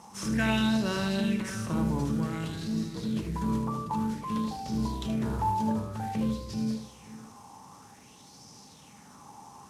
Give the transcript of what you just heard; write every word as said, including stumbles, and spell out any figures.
Sky like summer wine.